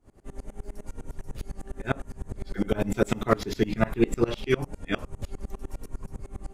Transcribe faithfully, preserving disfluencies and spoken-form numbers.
Yep. So I'm going to go ahead and set some cards so you can activate Celestial. Yep.